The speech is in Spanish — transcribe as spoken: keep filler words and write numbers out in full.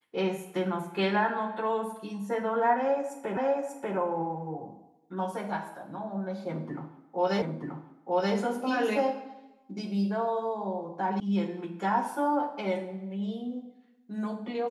Este, nos quedan otros quince dólares, pero no se gastan, ¿no? Un ejemplo. O de ejemplo. O de esos quince, vale, divido tal. Y en mi caso, en mi núcleo